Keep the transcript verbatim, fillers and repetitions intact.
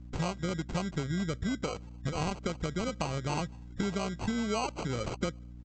talked her to come to read the paper and asked us to identify a guy who was on two watches that